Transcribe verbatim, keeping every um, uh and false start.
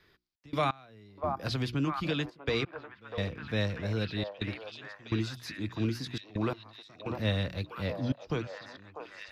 Det var, øh, altså hvis man nu kigger lidt tilbage på, hvad, hvad, hvad hedder det, kommunistiske, kommunistiske skoler af, af, af udtryk,